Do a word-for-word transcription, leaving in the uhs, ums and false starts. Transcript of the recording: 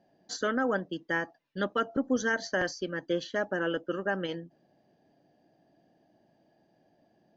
Persona o entitat no pot proposar-se a si mateixa per a l'atorgament.